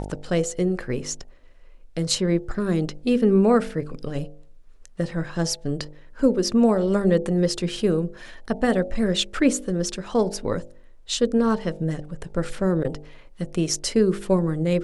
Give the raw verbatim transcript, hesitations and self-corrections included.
the place increased, and she repined even more frequently that her husband, who was more learned than Mister Hume, a better parish priest than Mister Holdsworth, should not have met with the preferment that these two former neighbors